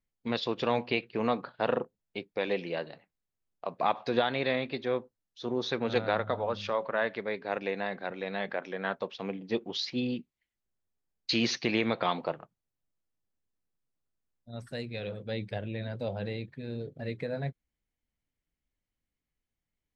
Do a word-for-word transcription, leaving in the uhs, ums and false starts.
मैं सोच रहा हूँ कि क्यों ना घर एक पहले लिया जाए। अब आप तो जान ही रहे हैं कि जो शुरू से मुझे हाँ घर का बहुत हाँ। शौक रहा है कि भाई घर लेना है, घर लेना है, घर लेना है, तो अब समझ लीजिए उसी चीज के लिए मैं काम कर रहा हाँ, सही कह रहे हो भाई। घर लेना तो हर एक हर एक कहता है ना